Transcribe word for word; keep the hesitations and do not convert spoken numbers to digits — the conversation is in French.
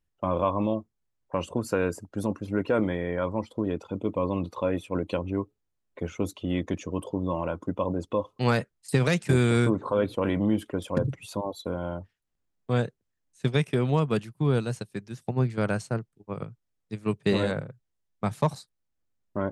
Enfin, rarement. Enfin, je trouve que ça- c'est de plus en plus le cas, mais avant, je trouve il y avait très peu, par exemple, de travail sur le cardio, quelque chose qui, que tu retrouves dans la plupart des sports. Ouais, c'est vrai Et surtout que le travail sur les muscles, sur la puissance. euh, ouais, c'est vrai que moi, bah du coup, euh, là, ça fait deux, trois mois que je vais à la salle pour euh, développer Ouais, euh, ma force. ouais.